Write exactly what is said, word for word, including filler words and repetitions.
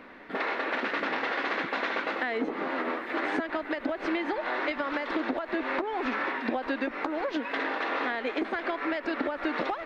Allez, cinquante mètres droite maison et vingt mètres droite plonge. Droite de plonge. Allez, et cinquante mètres droite trois.